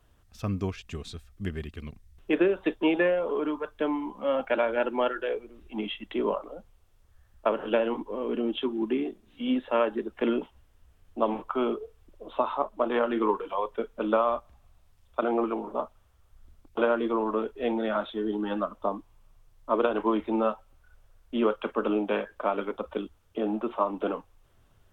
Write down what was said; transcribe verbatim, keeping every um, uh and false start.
Santhosh Joseph വിവരിക്കുന്നു. ഇത് സിഡ്നിയിലെ ഒരു പറ്റം കലാകാരന്മാരുടെ ഒരു ഇനീഷ്യേറ്റീവാണ്. അവരെല്ലാവരും ഒരുമിച്ച് കൂടി ഈ സാഹചര്യത്തിൽ നമുക്ക് സഹ മലയാളികളോട്, ലോകത്ത് എല്ലാ സ്ഥലങ്ങളിലുമുള്ള മലയാളികളോട് എങ്ങനെ ആശയവിനിമയം നടത്താം, അവരനുഭവിക്കുന്ന ഈ ഒറ്റപ്പെടലിന്റെ കാലഘട്ടത്തിൽ എന്ത് സാന്ത്വനം